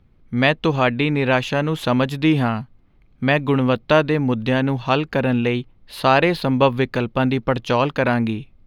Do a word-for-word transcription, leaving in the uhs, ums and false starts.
ਮੈਂ ਤੁਹਾਡੀ ਨਿਰਾਸ਼ਾ ਨੂੰ ਸਮਝਦੀ ਹਾਂ। ਮੈਂ ਗੁਣਵੱਤਾ ਦੇ ਮੁੱਦਿਆਂ ਨੂੰ ਹੱਲ ਕਰਨ ਲਈ ਸਾਰੇ ਸੰਭਵ ਵਿਕਲਪਾਂ ਦੀ ਪੜਚੋਲ ਕਰਾਂਗੀ।